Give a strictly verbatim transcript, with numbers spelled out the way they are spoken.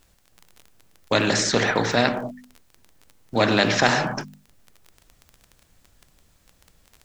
ولا السلحفاة ولا الفهد؟